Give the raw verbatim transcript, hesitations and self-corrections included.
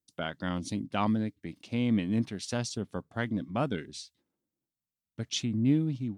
background, Saint Dominic became an intercessor for pregnant mothers, but she knew he